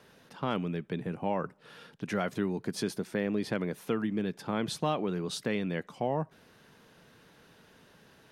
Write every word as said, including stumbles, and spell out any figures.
time when they've been hit hard. The drive-thru will consist of families having a thirty-minute time slot where they will stay in their car